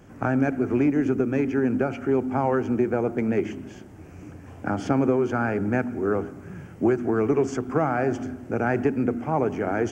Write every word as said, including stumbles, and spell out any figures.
I met with leaders of the major industrial powers in developing nations. Now, some of those I met were, with were a little surprised that I didn't apologize